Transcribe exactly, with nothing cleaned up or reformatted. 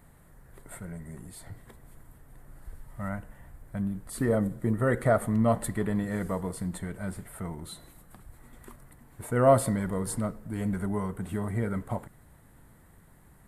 filling these. All right, and you see I've been very careful not to get any air bubbles into it as it fills. If there are some air bubbles, it's not the end of the world, but you'll hear them popping.